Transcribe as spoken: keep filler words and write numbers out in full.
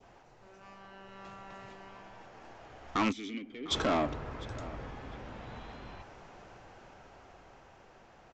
Answers in a postcard.